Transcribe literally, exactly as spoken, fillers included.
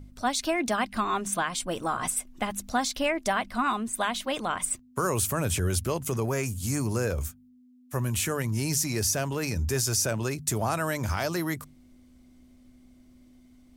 PlushCare.com slash weight loss. That's PlushCare.com slash weight loss. Burrow's furniture is built for the way you live. From ensuring easy assembly and disassembly to honoring highly required...